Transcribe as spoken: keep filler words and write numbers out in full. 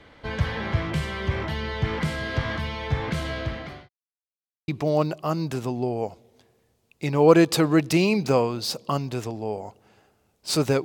Born under the law, in order to redeem those under the law, so that